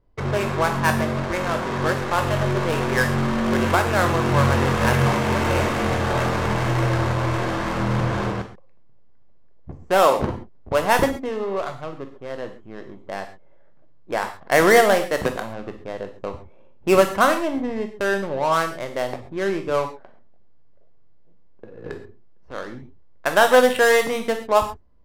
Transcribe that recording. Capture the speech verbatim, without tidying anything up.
Explain what happened to bring out the first content of the day here for the Body Armor four hundred National Game. So, what happened to Angel Gutierrez here is that, yeah, I realized that with Angel Gutierrez, so he was coming into turn one, and then here you go. Uh, sorry. I'm not really sure if he just flopped